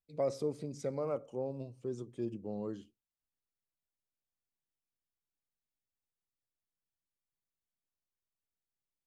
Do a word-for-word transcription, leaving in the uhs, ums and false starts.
Passou o fim de semana como? Fez o que de bom hoje?